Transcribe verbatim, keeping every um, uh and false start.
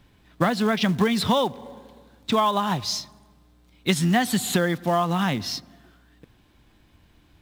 Resurrection brings hope to our lives. It's necessary for our lives.